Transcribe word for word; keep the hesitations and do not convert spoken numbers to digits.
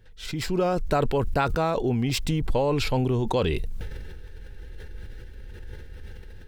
শিশুরা তারপর টাকা ও মিষ্টি ফল সংগ্রহ করে।